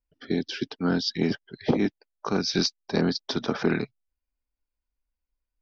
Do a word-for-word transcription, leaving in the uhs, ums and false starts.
Heat treatment: if heat causes damage to the film.